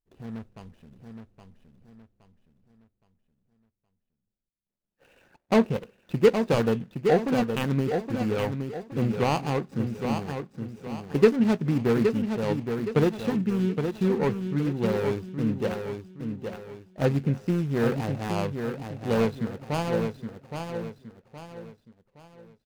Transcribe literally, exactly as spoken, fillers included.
camera function, camera function, camera function, camera function, camera function. Okay, to get started, to get open started, up Animate open Studio up Animate and draw out some draw out some scenery. It doesn't have to be very detailed, very but it should be but two or three layers in depth. In depth. As you can see here, I have layers from the clouds, from the clouds, from the clouds, from the clouds.